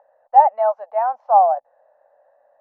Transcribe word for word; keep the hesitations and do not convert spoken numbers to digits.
That nails it down solid.